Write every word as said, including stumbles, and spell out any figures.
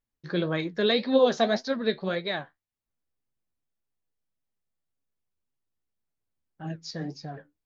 बिल्कुल भाई, तो लाइक वो सेमेस्टर ब्रेक हुआ है क्या? अच्छा अच्छा।